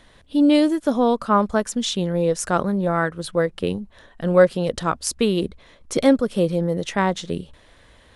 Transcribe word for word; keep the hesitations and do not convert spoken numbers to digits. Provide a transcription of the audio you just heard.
He knew that the whole complex machinery of Scotland Yard was working, and working at top speed, to implicate him in the tragedy.